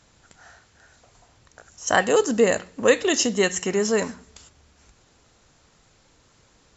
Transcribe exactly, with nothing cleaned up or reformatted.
салют сбер выключи детский режим